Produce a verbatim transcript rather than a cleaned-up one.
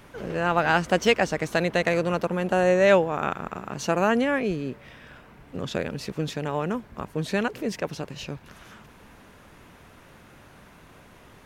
De vegades t'aixeques, aquesta nit ha caigut una tormenta de Déu a, a Cerdanya i no sabíem si funcionava o no. Ha funcionat fins que ha passat això.